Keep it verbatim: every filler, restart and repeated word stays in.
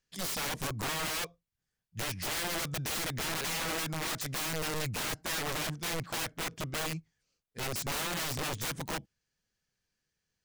Cypher growing up, just dreaming of the day to go to Android and watch a game, and we got there with everything cracked up to be, and it's known as the most difficult